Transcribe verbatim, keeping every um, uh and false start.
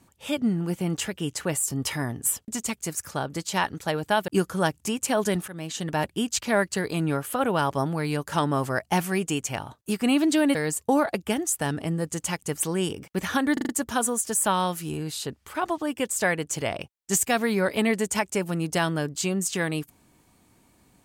Hidden within tricky twists and turns, Detectives Club to chat and play with others. You'll collect detailed information about each character in your photo album where you'll comb over every detail. You can even join others or against them in the Detectives League. With hundreds of puzzles to solve, you should probably get started today. Discover your inner detective when you download June's Journey.